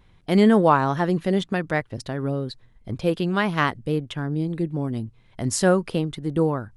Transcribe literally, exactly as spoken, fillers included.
And in a while, having finished my breakfast, I rose, and taking my hat, bade Charmian good morning, and so came to the door.